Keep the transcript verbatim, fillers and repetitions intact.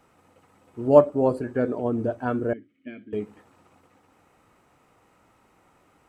What was written on the amaranth tablet?